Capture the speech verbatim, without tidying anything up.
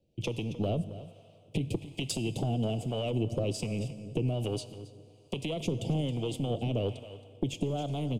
which I didn't love. Picked bits of the timeline from all over the place in the novels. But the actual tone was more adult, which there are moments